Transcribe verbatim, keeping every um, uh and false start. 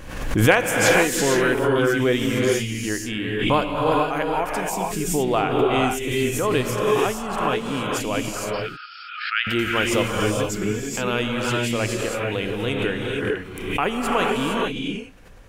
That's the straightforward, easy way to use your E. But what I often see people lack is, if you noticed, I used my E so I could gave myself movement speed, and I used it so that I could get from lane to lane during lane. I use my E